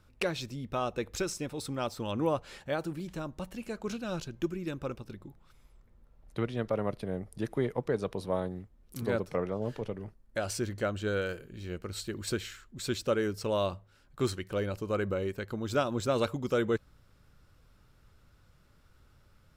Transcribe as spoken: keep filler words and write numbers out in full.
Každý pátek přesně v osmnáct nula nula a já tu vítám Patrika Kořenáře. Dobrý den, pane Patriku. Dobrý den, pane Martine. Děkuji opět za pozvání do tohoto pravidelného pořadu. Já si říkám, že, že prostě už seš, už seš tady docela jako zvyklý na to tady bejt. Jako možná, možná za chvilku tady budeš